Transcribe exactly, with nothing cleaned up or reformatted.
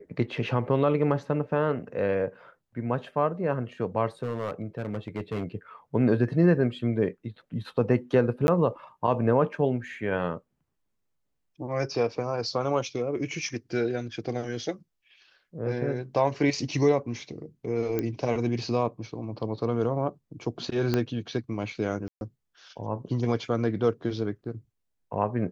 Geç, Şampiyonlar Ligi maçlarını falan e, bir maç vardı ya hani şu Barcelona Inter maçı geçenki. Onun özetini izledim şimdi. YouTube- YouTube'da denk geldi falan da abi ne maç olmuş ya. Evet ya, fena efsane maçtı ya. üç üç bitti yanlış hatırlamıyorsam. Evet, evet. Ee, Dumfries iki gol atmıştı. Ee, Inter'de birisi daha atmıştı. Onu tam hatırlamıyorum ama çok seyir zevki yüksek bir maçtı yani. Abi İkinci maçı ben de dört gözle bekliyorum. abi